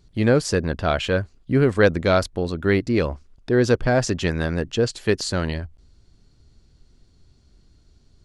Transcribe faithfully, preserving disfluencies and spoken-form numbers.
"You know," said Natasha, "you have read the Gospels a great deal. There is a passage in them that just fits Sonia.